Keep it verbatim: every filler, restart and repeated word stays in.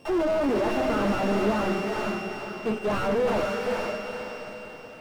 หรือว่าจะมามาหรือยังติดยาวด้วย